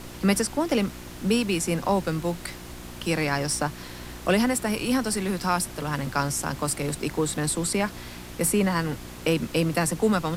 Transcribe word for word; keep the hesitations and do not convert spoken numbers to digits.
Mä itse asiassa kuuntelin B B C:n Open Book-kirjaa, jossa oli hänestä ihan tosi lyhyt haastattelu hänen kanssaan, koskee just ikuisuuden susia. Ja siinä hän ei, ei mitään sen kummempaa,